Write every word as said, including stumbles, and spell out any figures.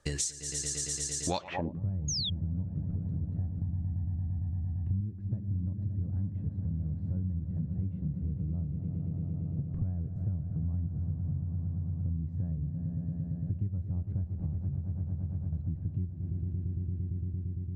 is watch and pray. Can you expect me not to feel anxious when there are so many temptations here below? The prayer itself reminds us of them when we say, "Forgive us our trespasses, as we forgive."